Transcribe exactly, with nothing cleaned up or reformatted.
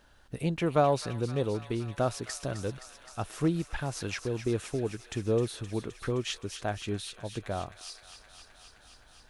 The intervals in the middle being thus extended, a free passage will be afforded to those who would approach the statues of the gods.